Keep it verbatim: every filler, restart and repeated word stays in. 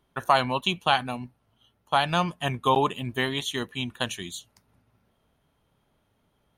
Certified multi-platinum, platinum and gold in various European countries.